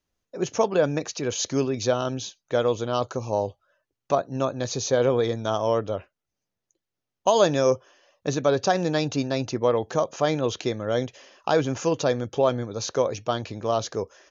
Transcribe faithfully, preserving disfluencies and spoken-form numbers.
It was probably a mixture of school exams, girls and alcohol, but not necessarily in that order. All I know is that by the time the nineteen ninety World Cup finals came around, I was in full-time employment with a Scottish bank in Glasgow,